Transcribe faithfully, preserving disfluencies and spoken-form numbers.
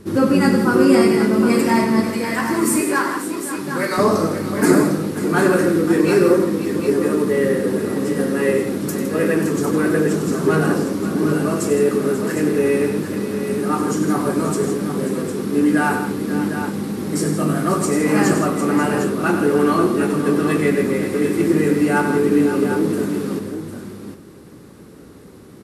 ¿Qué opina tu familia de que la convierta en una estrella de la música? Bueno, mi madre, por ejemplo, tiene miedo, miedo porque la música trae, puede traer muchas cosas buenas, trae muchas cosas malas, como la noche, con toda esta gente, trabajo es un trabajo de noche, mi vida es el tono de la noche, eso para la madre es un plan, pero bueno, yo contento de que es difícil hoy en día vivir la vida.